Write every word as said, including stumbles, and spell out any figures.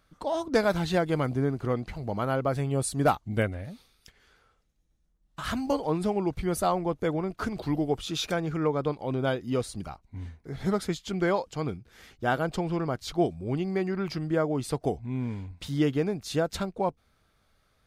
꼭 내가 다시 하게 만드는 그런 평범한 알바생이었습니다. 네네. 한 번 언성을 높이며 싸운 것 빼고는 큰 굴곡 없이 시간이 흘러가던 어느 날이었습니다. 음. 새벽 세 시쯤 되어 저는 야간 청소를 마치고 모닝 메뉴를 준비하고 있었고 음. B에게는 지하 창고 앞